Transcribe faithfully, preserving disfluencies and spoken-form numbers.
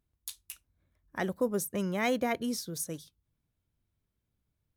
Alkubus ɗin ya yi daɗi sosai.